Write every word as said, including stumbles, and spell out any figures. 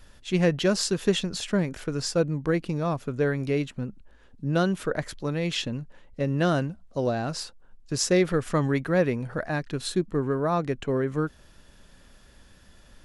She had just sufficient strength for the sudden breaking off of their engagement, none for explanation, and none, alas, to save her from regretting her act of supererogatory virtue.